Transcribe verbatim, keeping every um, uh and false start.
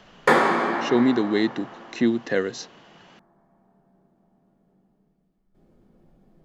Show me the way to Kew Terrace.